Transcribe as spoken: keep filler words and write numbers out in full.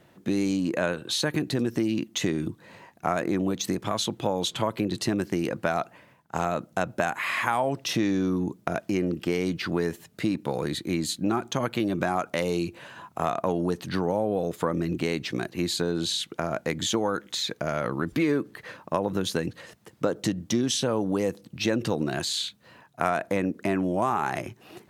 be uh, Second Timothy two, uh, in which the Apostle Paul is talking to Timothy about uh, about how to uh, engage with people. He's, he's not talking about a uh, a withdrawal from engagement. He says uh, exhort, uh, rebuke, all of those things, but to do so with gentleness. Uh, and and why?